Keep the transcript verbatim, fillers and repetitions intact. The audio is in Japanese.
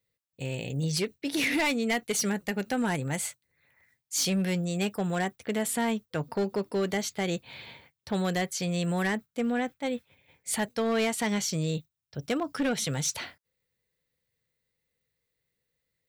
えー、にじゅっぴきぐらいになってしまったこともあります。新聞に猫もらってくださいと広告を出したり、友達にもらってもらったり、里親探しにとても苦労しました。